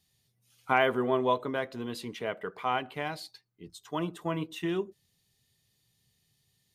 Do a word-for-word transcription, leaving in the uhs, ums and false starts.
Hi, everyone. Welcome back to the Missing Chapter podcast. It's twenty twenty-two.